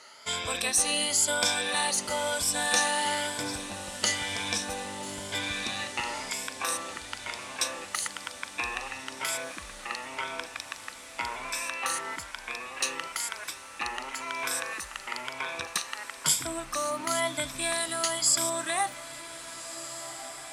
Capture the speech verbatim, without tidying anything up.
Porque así son las cosas. Como el del cielo y su red